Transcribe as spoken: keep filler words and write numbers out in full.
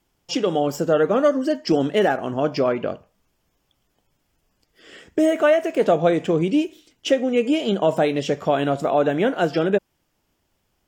خورشید و ماه ستارگان را روز جمعه در آنها جای داد. به حکایت کتاب‌های توحیدی چگونگی این آفرینش کائنات و آدمیان از جانب